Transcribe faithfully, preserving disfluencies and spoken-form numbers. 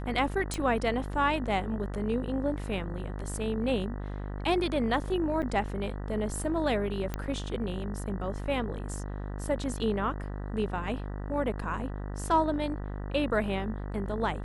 An effort to identify them with the New England family of the same name ended in nothing more definite than a similarity of Christian names in both families, such as Enoch, Levi, Mordecai, Solomon, Abraham, and the like.